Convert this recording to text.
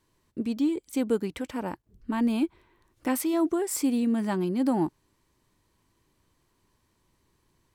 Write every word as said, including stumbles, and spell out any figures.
बिदि जेबो गैथ'थारा, माने गासैयावबो सिरि मोजाङैनो दङ।